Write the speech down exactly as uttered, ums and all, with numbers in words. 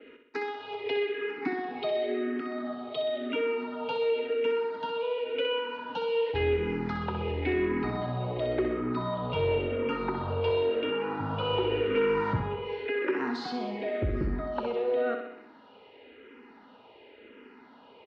Crashing, hit her up.